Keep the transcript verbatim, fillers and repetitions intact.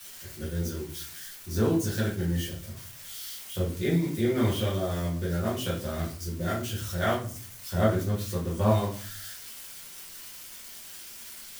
לבין זהות. זהות זה חלק ממי שאתה. עכשיו, אם, אם למשל הבן אדם שאתה, זה בעיה שחייב, חייב לבנות את הדבר